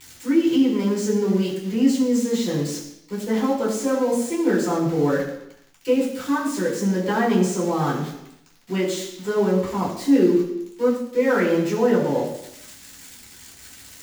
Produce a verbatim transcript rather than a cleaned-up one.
Three evenings in the week, these musicians, with the help of several singers on board, gave concerts in the dining salon, which, though impromptu, were very enjoyable.